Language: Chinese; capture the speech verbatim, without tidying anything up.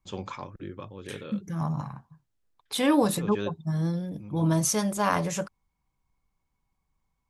重考虑吧，我觉得。对的，其实我觉得我觉得，我们我嗯们现在就是